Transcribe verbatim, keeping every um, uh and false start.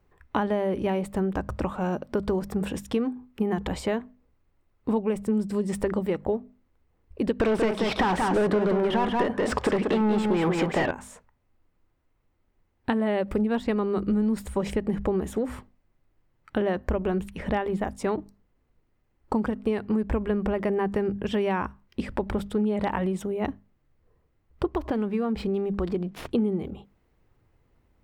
ale ja jestem tak trochę do tyłu z tym wszystkim, nie na czasie. W ogóle jestem z dwudziestego wieku i dopiero za jakiś czas dojdą do mnie żarty, z których inni śmieją się teraz. Ale ponieważ ja mam mnóstwo świetnych pomysłów, ale problem z ich realizacją, konkretnie mój problem polega na tym, że ja ich po prostu nie realizuję, to postanowiłam się nimi podzielić z innymi.